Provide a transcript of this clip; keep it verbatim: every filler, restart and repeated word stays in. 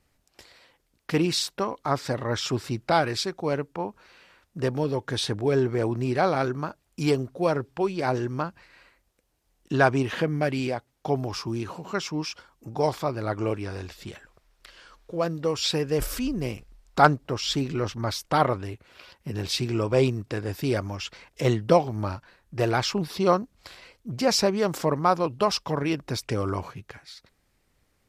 Cristo hace resucitar ese cuerpo, de modo que se vuelve a unir al alma, y en cuerpo y alma la Virgen María, como su Hijo Jesús, goza de la gloria del cielo. Cuando se define tantos siglos más tarde, en el siglo veinte decíamos, el dogma de la Asunción, ya se habían formado dos corrientes teológicas.